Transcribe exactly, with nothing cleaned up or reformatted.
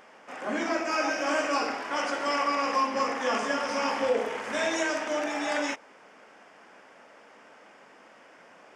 Ja hyvät naiset ja herrat, katsokaa maratonporttia, sieltä saapuu neljän tunnin jäni.